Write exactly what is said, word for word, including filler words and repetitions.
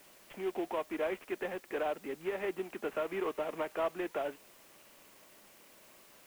को कॉपीराइट के तहत करार दे दिया है, जिनकी तस्वीर उतारना काबिल